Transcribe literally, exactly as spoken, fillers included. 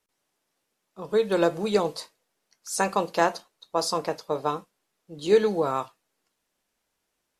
Rue de la Bouillante, cinquante-quatre, trois cent quatre-vingts Dieulouard